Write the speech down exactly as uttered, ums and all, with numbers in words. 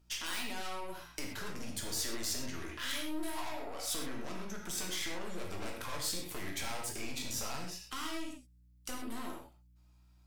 I know. It could lead to a serious injury. I know. So you're one hundred percent sure you have the right car seat for your child's age and size? I don't know.